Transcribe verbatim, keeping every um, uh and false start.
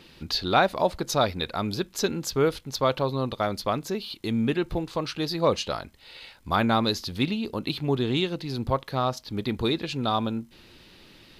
Und live aufgezeichnet am siebzehnten zwölften zweitausenddreiundzwanzig im Mittelpunkt von Schleswig-Holstein. Mein Name ist Willi und ich moderiere diesen Podcast mit dem poetischen Namen